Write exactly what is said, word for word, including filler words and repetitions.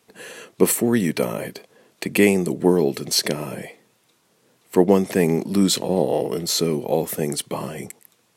before you died, to gain the world and sky. For one thing, lose all, and so all things buy.